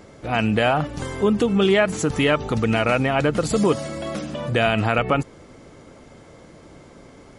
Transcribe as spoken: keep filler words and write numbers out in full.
Anda untuk melihat setiap kebenaran yang ada tersebut. Dan harapan